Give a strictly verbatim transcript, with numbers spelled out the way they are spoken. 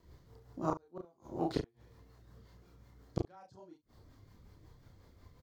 I was like, well, okay. But God told me,